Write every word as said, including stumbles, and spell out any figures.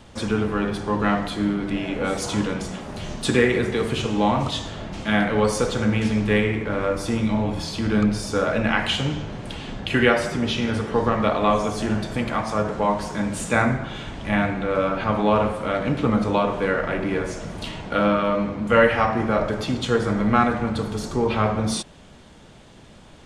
to deliver this program to the uh, students. Today is the official launch, and it was such an amazing day uh, seeing all of the students uh, in action. Curiosity Machine is a program that allows the student to think outside the box in STEM and uh, have a lot of uh, implement a lot of their ideas. Um, very happy that the teachers and the management of the school have been